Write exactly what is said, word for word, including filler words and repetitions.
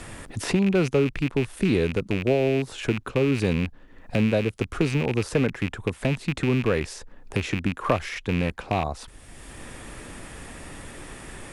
It seemed as though people feared that the walls should close in, and that if the prison or the cemetery took a fancy to embrace, they should be crushed in their class.